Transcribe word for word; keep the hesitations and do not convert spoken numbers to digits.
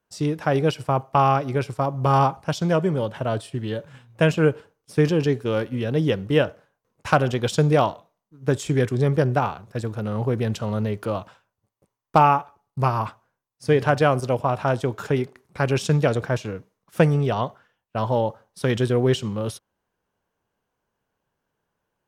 七，它一个是发八，一个是发八，它声调并没有太大区别，但是随着这个语言的演变，它的这个声调的区别逐渐变大，它就可能会变成了那个八八，所以它这样子的话，它就可以，它这声调就开始分阴阳，然后所以这就是为什么